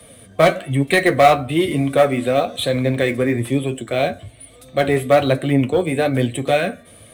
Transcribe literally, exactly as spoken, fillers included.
But UK के बाद भी इनका वीज़ा शेंगन का एक बार रिफ्यूज़ हो चुका है, बट इस बार लकली इनको वीज़ा मिल चुका है।